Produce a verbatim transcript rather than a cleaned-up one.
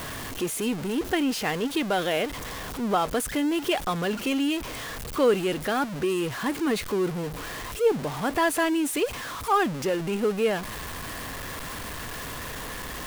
کسی بھی پریشانی کے بغیر واپس کرنے کے عمل کے لیے کوریئر کا بے حد مشکور ہوں۔ یہ بہت آسانی سے اور جلدی ہو گیا۔